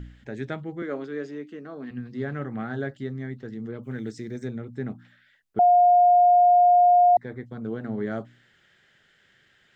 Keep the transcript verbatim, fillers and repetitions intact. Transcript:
sea, yo tampoco, digamos, soy así de que no, en un día normal aquí en mi habitación voy a poner los Tigres del Norte, no. Pero que cuando, bueno, voy a